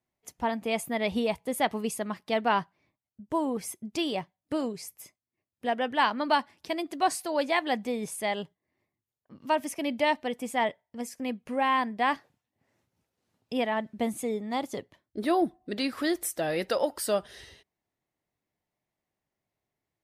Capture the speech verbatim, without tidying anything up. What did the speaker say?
parentes när det heter så här på vissa mackar bara boost, D, boost, bla bla bla. Man bara, kan det inte bara stå jävla diesel? Varför ska ni döpa det till så här, vad ska ni branda era bensiner typ? Jo, men det är ju skitstörigt och också